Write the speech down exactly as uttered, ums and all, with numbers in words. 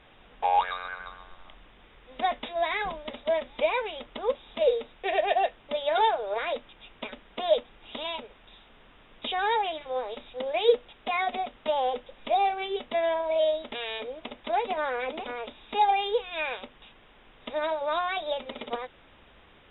The clowns were very goofy. We all liked a big tent. Charlie Voice leaped out of bed very early and put on a silly hat. The lions were